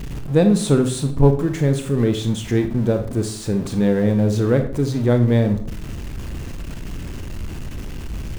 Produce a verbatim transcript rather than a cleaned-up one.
Then sort of sepulchral transformation straightened up this centenarian as erect as a young man.